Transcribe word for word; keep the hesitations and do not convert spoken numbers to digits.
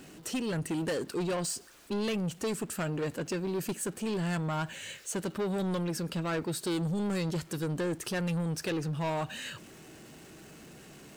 till en till dejt. Och jag längtar ju fortfarande, du vet, att jag vill ju fixa till här hemma, sätta på honom liksom kavaj och kostym. Hon har ju en jättefin dejtklänning hon ska liksom ha.